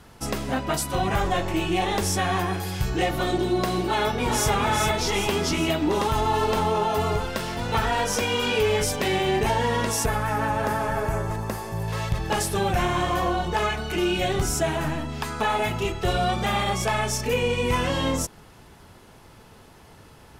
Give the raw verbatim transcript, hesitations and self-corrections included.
Da Pastoral da Criança, levando uma mensagem de amor, paz e esperança. Pastoral da Criança, para que todas as crianças